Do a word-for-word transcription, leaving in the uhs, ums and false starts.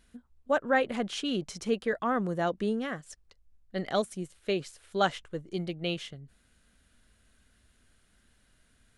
What right had she to take your arm without being asked? And Elsie's face flushed with indignation.